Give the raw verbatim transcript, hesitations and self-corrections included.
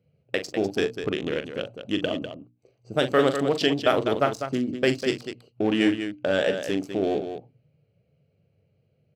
export it, put it in your editor, you're done. So thanks very much for watching. That was Audacity basic audio uh, editing for